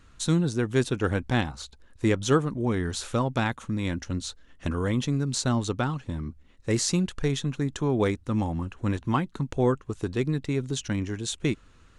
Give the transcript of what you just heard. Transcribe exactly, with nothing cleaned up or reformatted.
Soon as their visitor had passed, the observant warriors fell back from the entrance, and arranging themselves about him, they seemed patiently to await the moment when it might comport with the dignity of the stranger to speak.